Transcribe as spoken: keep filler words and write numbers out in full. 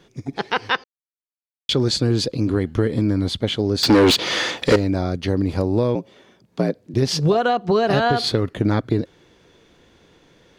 Special listeners in Great Britain and the special listeners in uh, Germany, hello. But this what up, what episode up? could not be...